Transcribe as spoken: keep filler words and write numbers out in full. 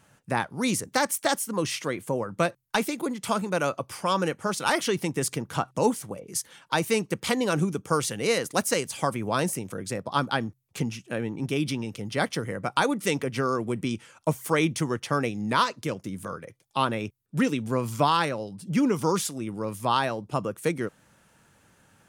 that reason. That's that's the most straightforward. But I think when you're talking about a, a prominent person, I actually think this can cut both ways. I think depending on who the person is, let's say it's Harvey Weinstein, for example. I'm I'm con- I mean, engaging in conjecture here, but I would think a juror would be afraid to return a not guilty verdict on a really reviled, universally reviled public figure.